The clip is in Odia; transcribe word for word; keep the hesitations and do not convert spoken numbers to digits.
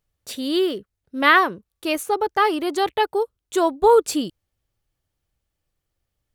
ଛି! ମ୍ୟା'ମ୍, କେଶବ ତା' ଇରେଜରଟାକୁ ଚୋବଉଛି ।